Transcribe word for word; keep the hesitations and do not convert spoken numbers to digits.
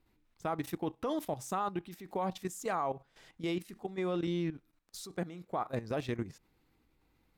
sabe? Ficou tão forçado que ficou artificial. E aí ficou meio ali Superman quatro. É exagero isso.